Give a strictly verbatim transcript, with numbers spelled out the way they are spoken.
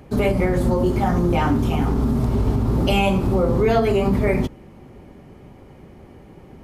Vendors will be coming downtown, and we're really encouraging